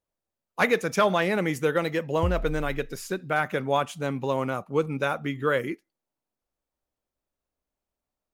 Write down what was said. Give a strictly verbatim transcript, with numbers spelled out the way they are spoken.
I get to tell my enemies they're going to get blown up, and then I get to sit back and watch them blown up. Wouldn't that be great?